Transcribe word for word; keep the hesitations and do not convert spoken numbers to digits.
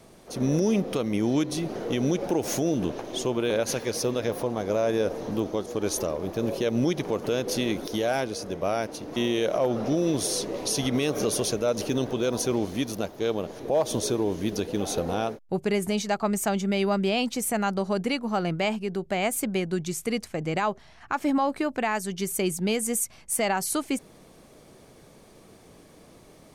Muito a miúde e muito profundo sobre essa questão da reforma agrária do Código Florestal. Eu entendo que é muito importante que haja esse debate e alguns segmentos da sociedade que não puderam ser ouvidos na Câmara possam ser ouvidos aqui no Senado. O presidente da Comissão de Meio Ambiente, senador Rodrigo Hollenberg, do P S B do Distrito Federal, afirmou que o prazo de seis meses será suficiente